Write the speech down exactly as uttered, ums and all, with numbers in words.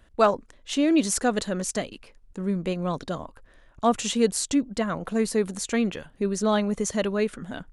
Well, she only discovered her mistake, the room being rather dark, after she had stooped down close over the stranger, who was lying with his head away from her.